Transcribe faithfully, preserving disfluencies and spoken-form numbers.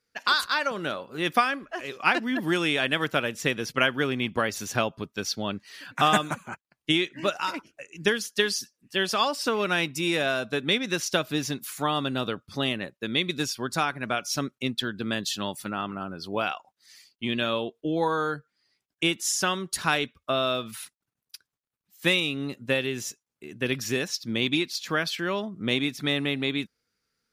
I, I don't know if I'm. I really. I never thought I'd say this, but I really need Bryce's help with this one. Um, he, but I, there's there's there's also an idea that maybe this stuff isn't from another planet. That maybe this we're talking about some interdimensional phenomenon as well. You know, or it's some type of thing that is that exists. Maybe it's terrestrial. Maybe it's man-made. Maybe